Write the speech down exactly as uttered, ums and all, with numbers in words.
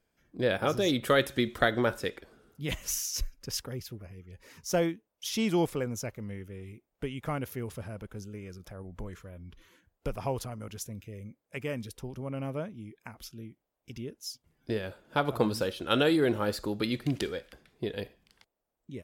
Yeah, how dare you try to be pragmatic? Yes, disgraceful behaviour. So she's awful in the second movie, but you kind of feel for her because Lee is a terrible boyfriend. But the whole time you're just thinking, again, just talk to one another, you absolute idiots. Yeah, have a um, conversation. I know you're in high school, but you can do it, you know. Yeah.